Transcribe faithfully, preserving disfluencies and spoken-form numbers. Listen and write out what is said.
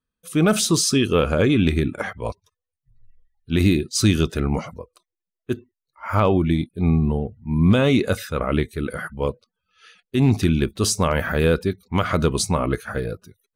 في نفس الصيغة هاي اللي هي الإحباط، اللي هي صيغة المحبط، حاولي إنه ما يأثر عليك الإحباط. أنت اللي بتصنعي حياتك، ما حدا بصنع لك حياتك.